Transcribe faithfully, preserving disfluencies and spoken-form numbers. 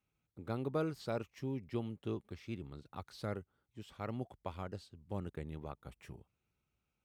گنگبل سر چھُ جۆم تہٕ کٔشیٖر مَنٛز اَكھ سَر یُس ہرمُکھ پہاڑَس بۄنہٕ کَنہِ واقعہ چھُ۔